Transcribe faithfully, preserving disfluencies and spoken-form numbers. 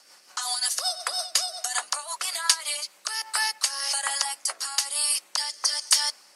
I wanna fool, but I'm broken hearted. Cry, cry, cry, but I like to party. Tut, tut, tut.